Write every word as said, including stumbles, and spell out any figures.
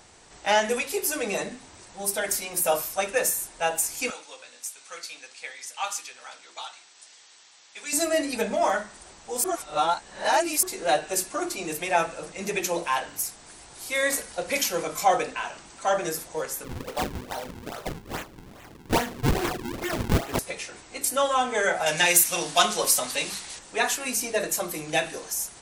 And if we keep zooming in, we'll start seeing stuff like this. That's hemoglobin. It's the protein that carries oxygen around your body. If we zoom in even more, we'll see that this protein is made out of individual atoms. Here's a picture of a carbon atom. Carbon is, of course, the this picture. It's no longer a nice little bundle of something. We actually see that it's something nebulous.